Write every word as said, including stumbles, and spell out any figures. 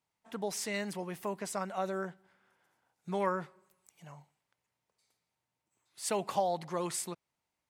sins while we focus on other more, you know, so-called gross